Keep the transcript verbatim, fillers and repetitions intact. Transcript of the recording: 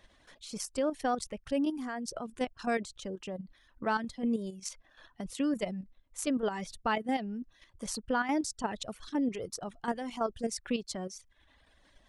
She still felt the clinging hands of the herd children round her knees, and through them, symbolized by them, the suppliant touch of hundreds of other helpless creatures.